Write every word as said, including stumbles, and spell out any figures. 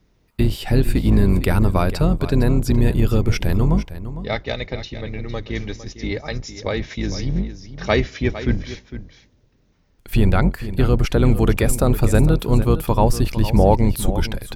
Ich helfe Ihnen gerne weiter. Bitte nennen Sie mir Ihre Bestellnummer. Ja, gerne kann ich Ihnen meine Nummer geben. Das ist die eins zwei vier sieben drei vier fünf. Vielen Dank. Ihre Bestellung wurde gestern versendet und wird voraussichtlich morgen zugestellt.